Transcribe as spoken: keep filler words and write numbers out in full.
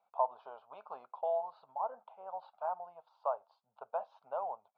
Publishers Weekly calls Modern Tales family of sites the best known